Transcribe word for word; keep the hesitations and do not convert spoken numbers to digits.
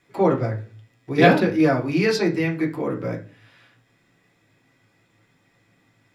Quarterback. We yeah? have to. Yeah, he is a damn good quarterback.